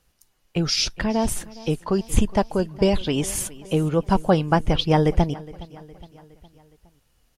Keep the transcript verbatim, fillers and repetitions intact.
Euskaraz ekoitzitakoek, berriz, Europako hainbat herrialdetan ikusten dira.